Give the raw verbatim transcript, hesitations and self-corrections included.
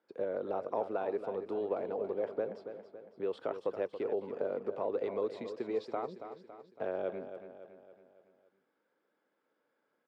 uh, laat afleiden van het doel waar je naar onderweg bent. Wilskracht, wat heb je om uh, bepaalde emoties te weerstaan. Um,